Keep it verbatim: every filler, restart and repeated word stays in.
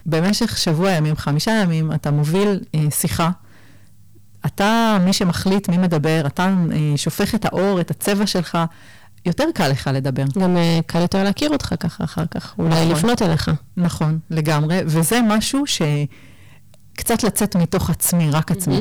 במשך שבוע ימים, חמישה ימים, אתה מוביל שיחה, אתה מי שמחליט מי מדבר, אתה שופך את האור, את הצבע שלך, יותר קל לך לדבר. גם קל יותר להכיר אותך ככה אחר כך, אולי לפנות אליך. נכון, לגמרי, וזה משהו שקצת לצאת מתוך עצמי, רק עצמי.